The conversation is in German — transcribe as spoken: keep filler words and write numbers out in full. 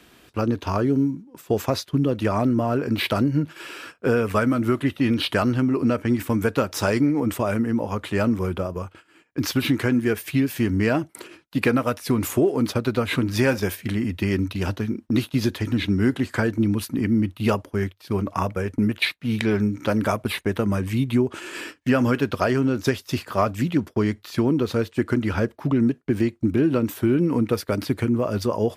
Planetarium vor fast hundert Jahren mal entstanden, äh, weil man wirklich den Sternenhimmel unabhängig vom Wetter zeigen und vor allem eben auch erklären wollte. Aber inzwischen können wir viel, viel mehr. Die Generation vor uns hatte da schon sehr, sehr viele Ideen. Die hatte nicht diese technischen Möglichkeiten. Die mussten eben mit Dia-Projektion arbeiten, mit Spiegeln. Dann gab es später mal Video. Wir haben heute dreihundertsechzig Grad Videoprojektion. Das heißt, wir können die Halbkugel mit bewegten Bildern füllen. Und das Ganze können wir also auch